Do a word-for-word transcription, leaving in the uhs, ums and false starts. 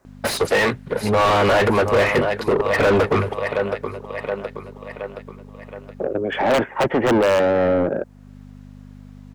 نفسه، فاهم ان هو انا اجمد واحد والكلام ده كله الكلام ده كله الكلام ده كله الكلام ده كله. مش عارف، حاسس ان